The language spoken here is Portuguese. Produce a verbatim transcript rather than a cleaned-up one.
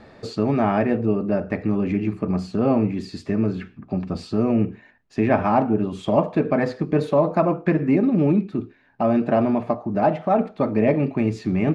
na área do- da tecnologia de informação, de sistemas de computação, seja hardware ou software, parece que o pessoal acaba perdendo muito ao entrar numa faculdade. Claro que tu agrega um conhecimento,